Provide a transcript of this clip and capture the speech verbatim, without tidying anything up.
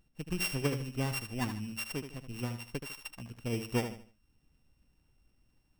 So pushing away from the glass of wine, you quick at the last fix on the closed door.